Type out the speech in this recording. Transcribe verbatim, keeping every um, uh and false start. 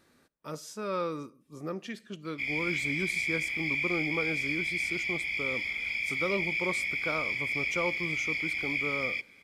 Аз а, знам, че искаш да говориш за Юсис и аз искам да обърна внимание за Юсис. Всъщност а, зададох въпроса така в началото, защото искам да